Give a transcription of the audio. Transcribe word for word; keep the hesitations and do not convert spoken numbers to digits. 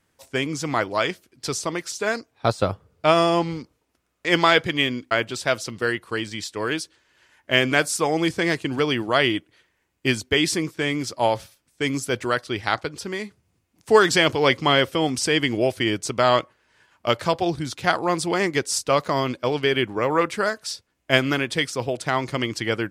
things in my life to some extent. How so? Um, in my opinion, I just have some very crazy stories. And that's the only thing I can really write is basing things off things that directly happened to me. For example, like my film Saving Wolfie, it's about a couple whose cat runs away and gets stuck on elevated railroad tracks. And then it takes the whole town coming together